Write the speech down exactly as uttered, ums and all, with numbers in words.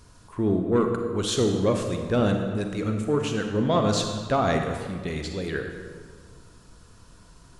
Cruel work was so roughly done that the unfortunate Romanus died a few days later.